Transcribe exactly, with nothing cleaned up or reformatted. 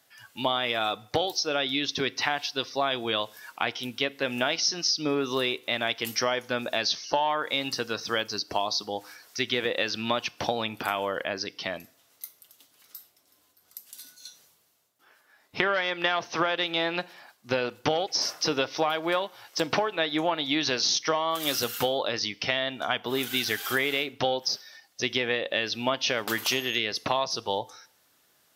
my uh, bolts that I use to attach the flywheel, I can get them nice and smoothly, and I can drive them as far into the threads as possible to give it as much pulling power as it can. Here I am now threading in the bolts to the flywheel. It's important that you want to use as strong as a bolt as you can. I believe these are grade eight bolts to give it as much uh, rigidity as possible.